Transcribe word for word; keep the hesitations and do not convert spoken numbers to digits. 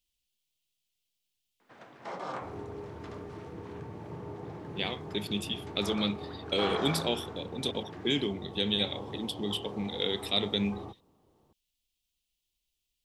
Ja, definitiv. Also man äh, und auch äh, und auch Bildung. Wir haben ja auch eben drüber gesprochen, äh, gerade wenn